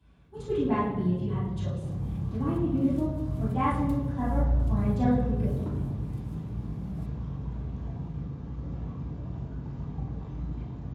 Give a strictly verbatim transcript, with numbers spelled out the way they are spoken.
Which would you rather be if you had the choice? Divinely beautiful, or dazzlingly clever, or angelically good?